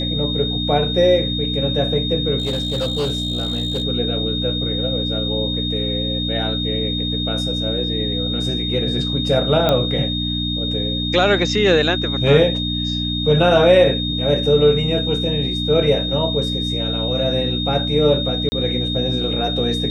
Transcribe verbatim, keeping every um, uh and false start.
no preocuparte y que no te afecten, pero quieras que no, pues la mente pues le da vueltas porque claro, es algo que te real que, que te pasa, ¿sabes? Y digo, no sé si quieres escucharla o qué. O te... Claro que sí, adelante, por favor. ¿Eh? Pues nada, a ver, a ver, todos los niños pues tienen historias, ¿no? Pues que si a la hora del patio, el patio pues aquí en España es el rato este